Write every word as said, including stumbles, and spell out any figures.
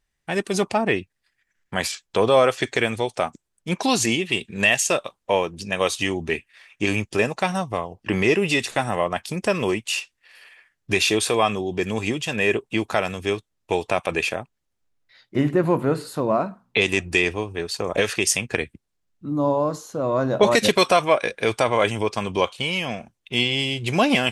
Aí depois eu parei. Mas toda hora eu fico querendo voltar. Inclusive, nessa, ó, de negócio de Uber, eu em pleno carnaval, primeiro dia de carnaval, na quinta noite, deixei o celular no Uber no Rio de Janeiro e o cara não veio voltar pra deixar. Ele devolveu seu celular? Ele devolveu o celular. Eu fiquei sem crer. Nossa, olha, Porque, olha. tipo, eu tava, eu tava, a gente voltando no bloquinho e de manhã